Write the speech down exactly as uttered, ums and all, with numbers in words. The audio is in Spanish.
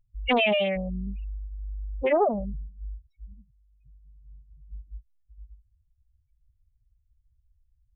Eh, pero